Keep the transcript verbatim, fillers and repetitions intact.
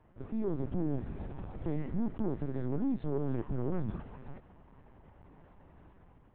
Tío que tú, que no estuvo cerca del bolizo, pero bueno.